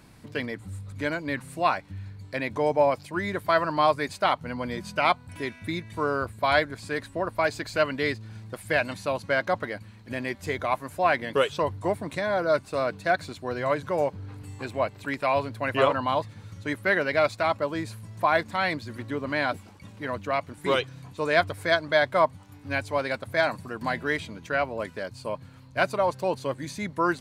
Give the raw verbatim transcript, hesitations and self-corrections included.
thing. They'd get it and they'd fly. And they'd go about three to five hundred miles, they'd stop. And then when they'd stop, they'd feed for five to six, four to five, six, seven days to fatten themselves back up again. And then they'd take off and fly again. Right. So go from Canada to uh, Texas, where they always go, is what, three thousand, twenty-five hundred yep. miles? So you figure they got to stop at least five times if you do the math, you know, drop and feed. Right. So they have to fatten back up, and that's why they got to fatten them for their migration to travel like that. So that's what I was told. So if you see birds